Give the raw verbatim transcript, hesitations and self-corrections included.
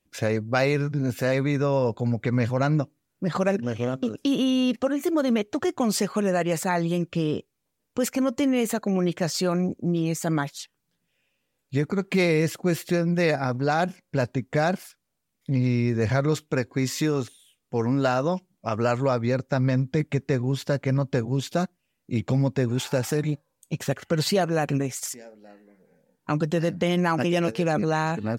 se va a ir, se ha ido como que mejorando. Mejorando. Mejorando. Y, y por último, dime, ¿tú qué consejo le darías a alguien que, pues que no tiene esa comunicación ni esa magia? Yo creo que es cuestión de hablar, platicar y dejar los prejuicios por un lado, hablarlo abiertamente, qué te gusta, qué no te gusta y cómo te gusta hacerlo. Exacto, pero sí hablarles. Sí hablarlo. Aunque te dé pena, aunque ya no quiera hablar.